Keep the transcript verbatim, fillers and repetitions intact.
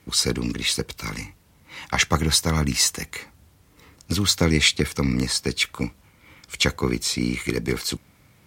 usedm, když se ptali. Až pak dostala lístek. Zůstal ještě v tom městečku, v Čakovicích, kde byl v cukru.